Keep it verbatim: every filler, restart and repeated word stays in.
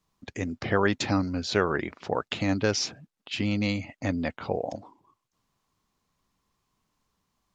in Perrytown, Missouri for Candace, Jeannie, and Nicole.